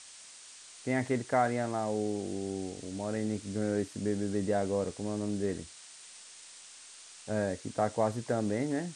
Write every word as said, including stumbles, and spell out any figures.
Tem aquele carinha lá, o, o Moreninho que ganhou esse B B B de agora, como é o nome dele? É, que tá quase também, né?